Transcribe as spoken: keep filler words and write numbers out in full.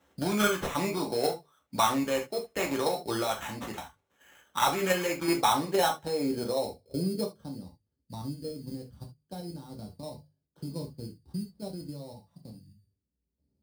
문을 잠그고 망대 꼭대기로 올라간지라. 아비멜렉이 망대 앞에 이르러 공격하며 망대 문에 가까이 나아가서 그것을 불사르려 하더니